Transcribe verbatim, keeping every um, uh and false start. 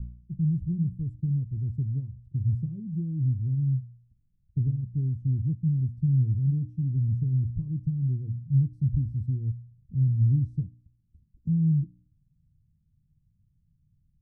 when this rumor first came up, as I said, watch, because Masai Ujiri, who's running the Raptors, who is looking at his team that is underachieving and saying it's probably time to like mix some pieces here and reset. And